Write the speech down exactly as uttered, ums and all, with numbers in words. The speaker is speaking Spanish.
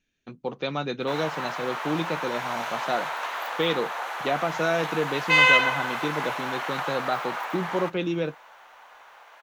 por temas de drogas en la salud pública te lo dejamos pasar. Pero ya pasada de tres veces no te vamos a admitir porque a fin de cuentas bajo tu propia libertad